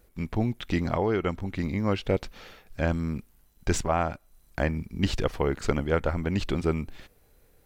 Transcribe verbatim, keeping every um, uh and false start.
ein Punkt gegen Aue oder ein Punkt gegen Ingolstadt, ähm, das war ein Nicht-Erfolg, sondern wir, da haben wir nicht unseren